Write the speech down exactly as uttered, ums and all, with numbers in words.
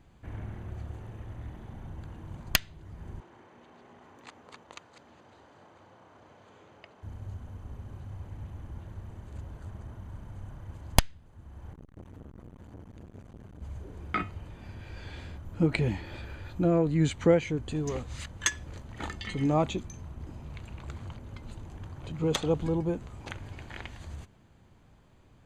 Okay, now I'll use pressure to uh, to notch it, to dress it up a little bit.